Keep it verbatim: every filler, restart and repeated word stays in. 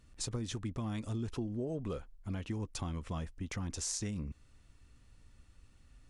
Suppose you'll be buying a little warbler and at your time of life be trying to sing.